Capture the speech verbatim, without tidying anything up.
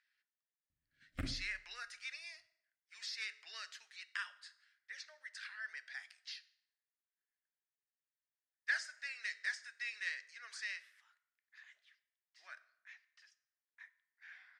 You shed blood to get in, you shed blood to get out. There's no retirement package. That's the thing that, that's the thing that, you know what I'm saying? Fuck. You just, what? I just, I,